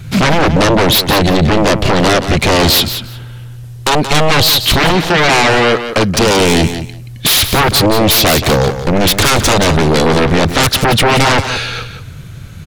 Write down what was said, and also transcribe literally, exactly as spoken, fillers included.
Funny with numbers, Doug, and you bring that point up because in, in this twenty-four hour a day sports news cycle, and there's content everywhere, whether it be on Fox Sports Radio,